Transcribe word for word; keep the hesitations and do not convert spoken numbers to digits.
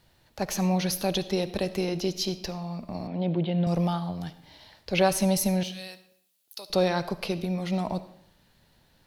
tak sa môže stať, že tie, pre tie deti to nebude normálne. Takže ja si myslím, že toto je ako keby možno o